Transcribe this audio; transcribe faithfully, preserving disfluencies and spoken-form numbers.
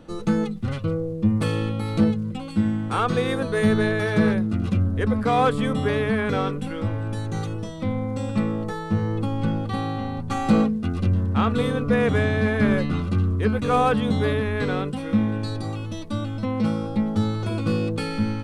I'm leaving, baby, it's because you've been untrue. I'm leaving, baby, it's because you've been untrue.